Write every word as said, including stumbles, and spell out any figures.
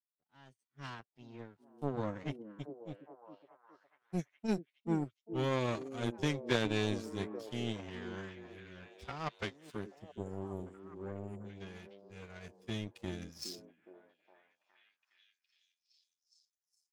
us happier for. Well, I think that is the key here. And our topic for today is one that, that I think is